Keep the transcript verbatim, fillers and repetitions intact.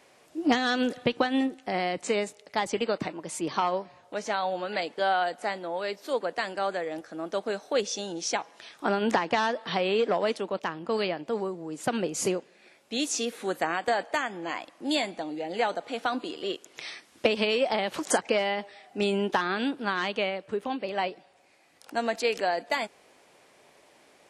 啱碧君誒介介紹呢個題目嘅時候，我想我們每個在挪威做過蛋糕的人，可能都會會心一笑。我諗大家喺挪威做過蛋糕嘅人都會會心微笑。比起複雜的蛋奶麵等原料的配方比例，比起誒、呃、複雜嘅麵蛋奶嘅配方比例，那麼這個蛋